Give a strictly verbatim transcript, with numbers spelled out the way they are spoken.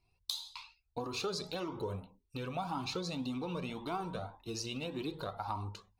Orushozi Elgon ni rumwe aha nshozi ndaingwa omuri Uganda eziine ebirika aha mutwe.